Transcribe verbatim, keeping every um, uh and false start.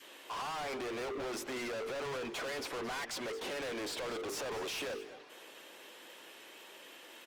behind, and it was the uh, veteran transfer Max McKinnon who started to settle the ship.